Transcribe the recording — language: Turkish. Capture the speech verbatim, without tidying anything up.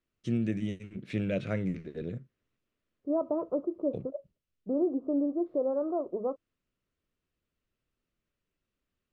Kin dediğin filmler hangileri? Ya ben O- açıkçası beni düşündürecek şeylerden de uzak